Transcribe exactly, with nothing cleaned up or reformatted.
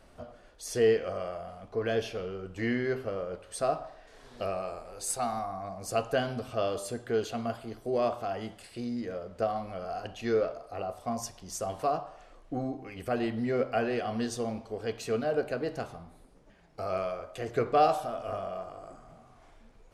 C'est euh, un collège euh, dur, euh, tout ça, euh, sans atteindre euh, ce que Jean-Marie Rouart a écrit euh, dans euh, Adieu à la France qui s'en va, où il valait mieux aller en maison correctionnelle qu'à Bétharran. Euh, quelque part, euh,